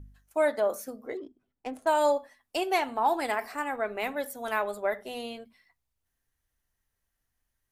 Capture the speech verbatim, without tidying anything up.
for adults who grieve. And so in that moment, I kind of remembered to when I was working